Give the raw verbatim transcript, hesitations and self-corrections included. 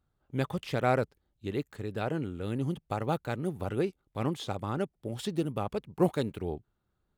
مےٚ کھوٚت شرارت ییٚلہ أکۍ خریدارن لٲنہ ہنٛد پروا کرنہٕ ورٲے پنن سامانہٕ پونٛسہٕ دنہٕ باپتھ برٛونٛہہ کنہ تروو۔